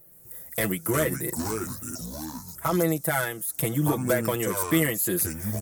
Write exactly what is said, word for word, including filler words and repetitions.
and regretted it. How many times can you look back on your experiences